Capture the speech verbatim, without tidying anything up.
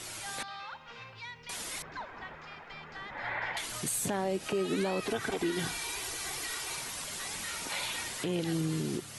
Sabe que la otra Karina, el,